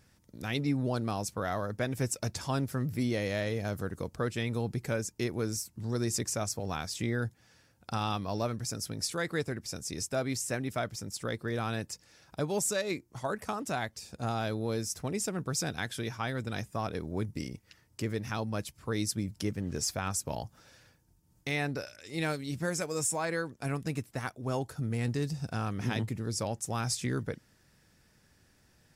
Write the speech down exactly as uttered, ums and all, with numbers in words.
ninety-one miles per hour. It benefits a ton from V A A, uh, vertical approach angle, because it was really successful last year. Um, eleven percent swing strike rate, thirty percent C S W, seventy-five percent strike rate on it. I will say hard contact uh, was twenty-seven percent, actually higher than I thought it would be, given how much praise we've given this fastball. And, uh, you know, he pairs that with a slider. I don't think it's that well commanded. Um, had mm-hmm. good results last year, but